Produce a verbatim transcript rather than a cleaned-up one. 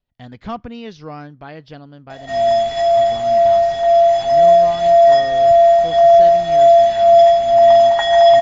And the company is run by a gentleman by the name of Ron Dawson. I've known Ronnie for close to seven years now.